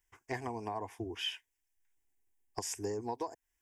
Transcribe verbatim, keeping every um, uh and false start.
احنا ما نعرفوش. اصل الموضوع